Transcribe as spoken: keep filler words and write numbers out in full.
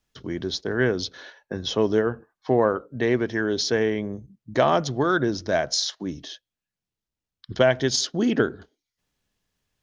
sweetest there is. And so therefore, David here is saying, God's word is that sweet. In fact, it's sweeter